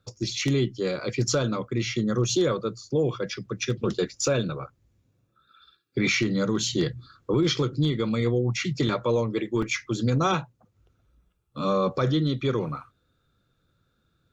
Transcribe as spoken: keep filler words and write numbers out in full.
тысячелетия официального крещения Руси, а вот это слово хочу подчеркнуть, официального крещения Руси, вышла книга моего учителя Аполлона Григорьевича Кузьмина «Падение Перуна».